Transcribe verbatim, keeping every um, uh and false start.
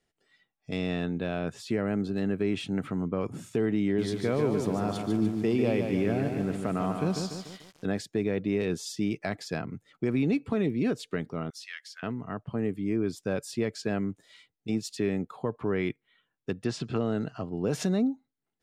And uh, C R M is an innovation from about thirty years, years ago. ago. It was the last really big idea in the front office. The next big idea is C X M. We have a unique point of view at Sprinklr on C X M. Our point of view is that C X M needs to incorporate the discipline of listening